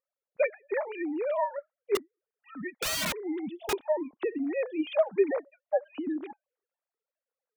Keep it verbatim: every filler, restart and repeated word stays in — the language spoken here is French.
Junior et plus tard, il se transforme en cabinet Richard Bennett Hatfield.